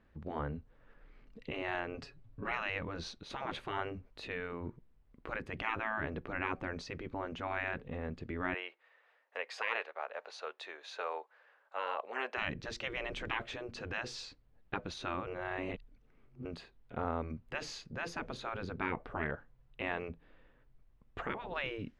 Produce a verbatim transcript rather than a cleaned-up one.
one. And really, it was so much fun to put it together and to put it out there and see people enjoy it and to be ready and excited about episode two. So I uh, wanted to just give you an introduction to this episode. And, I, and um, this this episode is about prayer. And probably